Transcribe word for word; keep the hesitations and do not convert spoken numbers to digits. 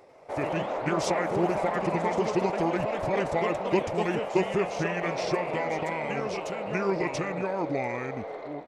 fifty, near side forty-five to the numbers, to the thirty, twenty-five, the twenty, the fifteen, and shoved out of bounds near the ten-yard line.